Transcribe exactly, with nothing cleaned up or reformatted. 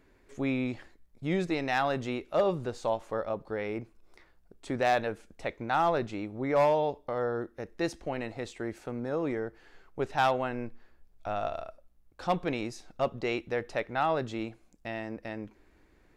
If we use the analogy of the software upgrade to that of technology, we all are at this point in history familiar with how when uh, companies update their technology and, and